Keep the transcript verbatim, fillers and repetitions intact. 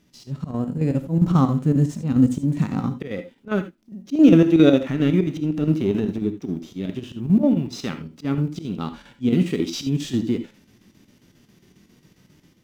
时候，这个风炮真的是非常的精彩哦。对，那今年的这个台南月经灯节的这个主题啊，就是梦想将近啊，盐水新世界。